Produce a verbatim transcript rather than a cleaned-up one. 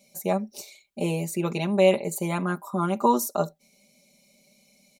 Eh, si lo quieren ver, se llama Chronicles of